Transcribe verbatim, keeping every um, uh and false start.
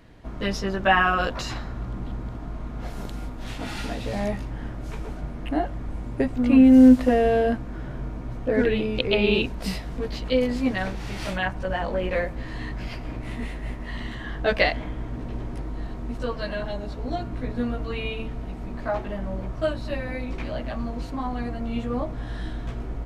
This is about measure, fifteen to thirty-eight, which is, you know, do some math to that later. Okay. We still don't know how this will look. Presumably, if we crop it in a little closer, you feel like I'm a little smaller than usual.